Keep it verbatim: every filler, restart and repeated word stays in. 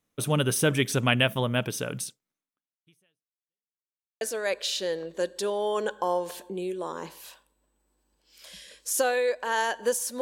was one of the subjects of my Nephilim episodes. Resurrection, the dawn of new life. So uh, this morning,